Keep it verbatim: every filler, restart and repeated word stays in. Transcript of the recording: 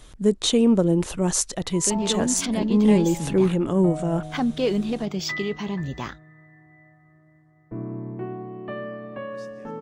The Chamberlain thrust at his chest and nearly threw him over. 함께 은혜 받으시길 바랍니다.